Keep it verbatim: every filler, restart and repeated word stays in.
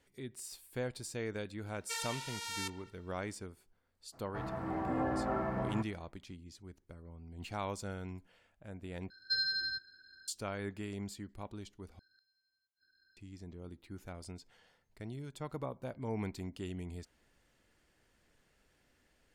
It's fair to say that you had something to do with the rise of storytelling games or indie R P Gs with Baron Münchhausen and the style games you published with in the early two thousands. Can you talk about that moment in gaming history?